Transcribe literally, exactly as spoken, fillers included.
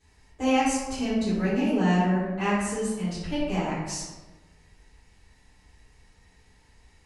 They asked him to bring a ladder, axes, and pickaxe.